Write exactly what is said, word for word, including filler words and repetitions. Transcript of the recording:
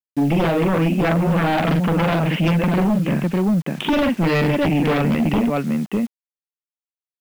el día de hoy y vamos a responder a la siguiente pregunta. Pregunta. ¿Quién es beber espiritualmente? espiritualmente?